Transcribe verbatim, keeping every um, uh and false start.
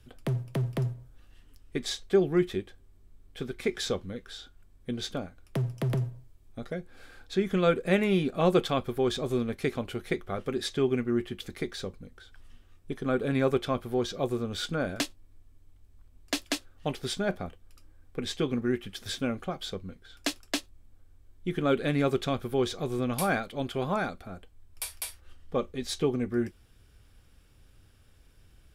it's still routed to the kick submix in the stack. Okay, so you can load any other type of voice other than a kick onto a kick pad, but it's still going to be routed to the kick submix. You can load any other type of voice other than a snare onto the snare pad, but it's still going to be routed to the snare and clap submix. You can load any other type of voice other than a hi-hat onto a hi-hat pad, but it's still going to be routed